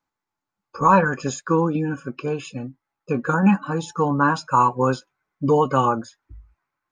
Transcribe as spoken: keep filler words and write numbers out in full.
Prior to school unification, the Garnet High School mascot was Bulldogs.